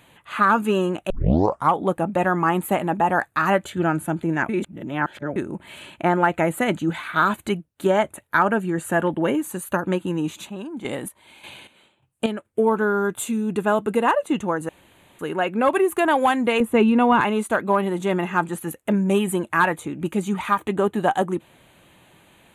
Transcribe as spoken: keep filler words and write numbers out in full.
having a outlook, a better mindset, and a better attitude on something that we naturally do. And like I said, you have to get out of your settled ways to start making these changes in order to develop a good attitude towards it. Like, nobody's going to one day say, you know what, I need to start going to the gym and have just this amazing attitude, because you have to go through the ugly